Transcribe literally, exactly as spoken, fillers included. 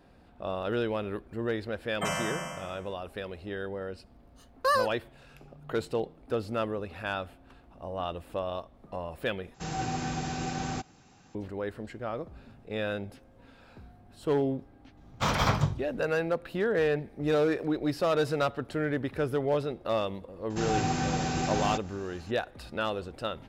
Uh, I really wanted to, to raise my family here. Uh, I have a lot of family here, whereas my wife, Crystal, does not really have a lot of uh, uh, family. Moved away from Chicago, and so yeah, then I ended up here, and you know, we, we saw it as an opportunity because there wasn't um, a really uh, a lot of breweries yet. Now there's a ton.